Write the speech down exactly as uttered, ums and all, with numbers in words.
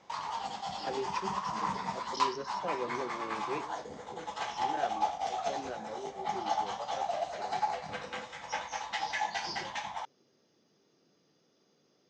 Habinshuti akomeza asaba Nyungwe kugira inama abajyanama b'ubuhinzi babaha kugira ngo baborohereze